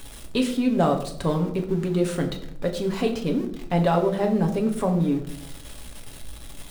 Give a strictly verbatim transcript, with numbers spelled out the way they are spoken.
If you loved Tom, it would be different, but you hate him, and I will have nothing from you.